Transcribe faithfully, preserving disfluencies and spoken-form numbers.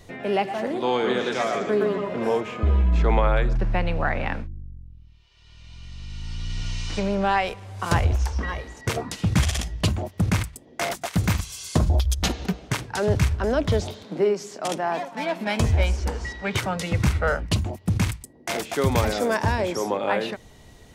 Electric. Loyal. Emotional. Show my eyes. Depending where I am. Give me my eyes. Eyes. I'm, I'm not just this or that. We have many faces. Which one do you prefer? I show my I eyes. Show my eyes. I show my eyes.